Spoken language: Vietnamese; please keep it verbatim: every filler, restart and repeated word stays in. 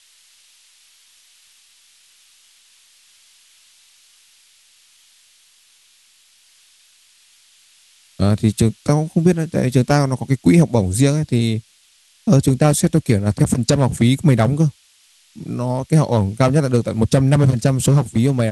Ờ, thì trường tao cũng không biết nữa, tại trường tao nó có cái quỹ học bổng riêng ấy, thì ở trường tao xét theo kiểu là theo phần trăm học phí của mày đóng cơ. Nó cái học bổng cao nhất là được tận một trăm năm mươi phần trăm số học phí của mày